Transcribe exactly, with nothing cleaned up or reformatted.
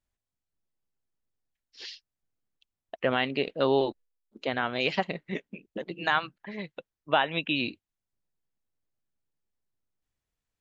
रामायण के वो क्या नाम है यार नाम, वाल्मीकि।